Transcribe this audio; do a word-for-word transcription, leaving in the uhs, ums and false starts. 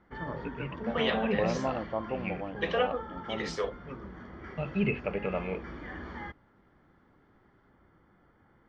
ベトナムはありですか？ベトナムいいですよ。うん、あ、いいですか、ベトナム。